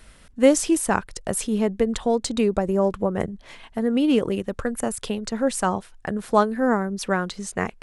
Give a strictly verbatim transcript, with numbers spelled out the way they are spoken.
This he sucked, as he had been told to do by the old woman, and immediately the princess came to herself and flung her arms round his neck.